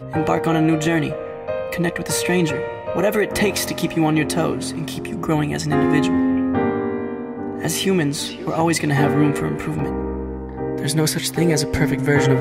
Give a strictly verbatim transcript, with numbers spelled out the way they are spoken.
Embark on a new journey. Connect with a stranger. Whatever it takes to keep you on your toes and keep you growing as an individual. As humans, we're always going to have room for improvement. There's no such thing as a perfect version of